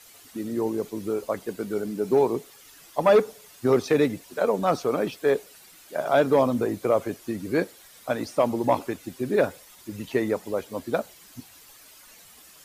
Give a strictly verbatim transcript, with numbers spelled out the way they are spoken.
yeni yol yapıldı A K P döneminde, doğru. Ama hep görsele gittiler. Ondan sonra işte Erdoğan'ın da itiraf ettiği gibi hani İstanbul'u mahvettik dedi ya, dikey yapılaşma falan.